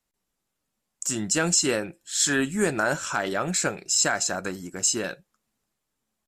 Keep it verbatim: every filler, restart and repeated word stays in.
锦江县是越南海阳省下辖的一个县。